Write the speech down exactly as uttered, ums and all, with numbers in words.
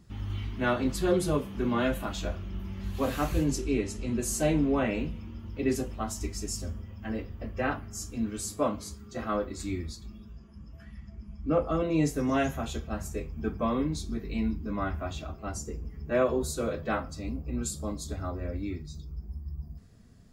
Now, in terms of the myofascia, what happens is, in the same way, it is a plastic system and it adapts in response to how it is used. Not only is the myofascia plastic, the bones within the myofascia are plastic. They are also adapting in response to how they are used.